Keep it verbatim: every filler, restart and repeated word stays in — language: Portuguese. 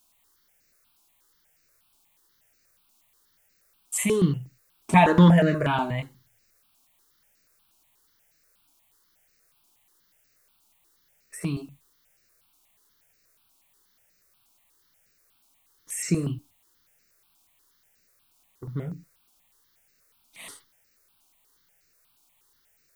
Sim, cara, é bom relembrar, né? Sim, sim. Uhum.